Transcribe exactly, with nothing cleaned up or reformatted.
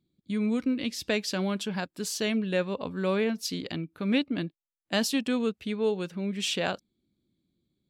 you wouldn't expect someone to have the same level of loyalty and commitment as you do with people with whom you share